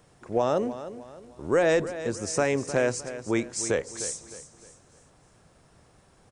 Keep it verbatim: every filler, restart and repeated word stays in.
one. Red is the same test, week six.